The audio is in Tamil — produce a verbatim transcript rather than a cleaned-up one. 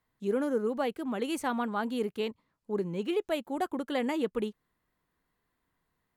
இருநூறு ரூபாய்க்கு மளிகை சாமான் வாங்கியிருக்கேன். ஒரு நெகிழிப் பை கூட குடுக்கலன்னா எப்படி?